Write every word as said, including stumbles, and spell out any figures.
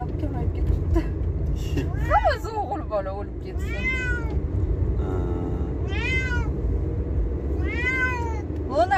كيف بقيت خلاص غلبة ولا ولا بقيت هنا